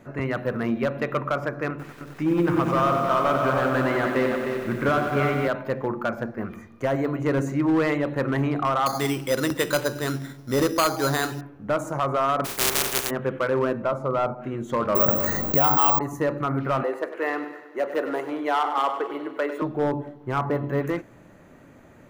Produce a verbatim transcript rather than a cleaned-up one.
हैं या फिर नहीं, ये आप चेकआउट कर सकते हैं। तीन हजार डॉलर जो है मैंने यहाँ पे विड्रॉ किए हैं, ये आप चेकआउट कर सकते हैं क्या ये मुझे रिसीव हुए हैं या फिर नहीं। और आप मेरी अर्निंग चेक कर सकते हैं, मेरे पास जो है दस हजार यहाँ पे पड़े हुए हैं, दस हजार तीन सौ डॉलर। क्या आप इससे अपना विड्रॉ ले सकते हैं या फिर नहीं, या आप इन पैसों को यहाँ पे ट्रेडिंग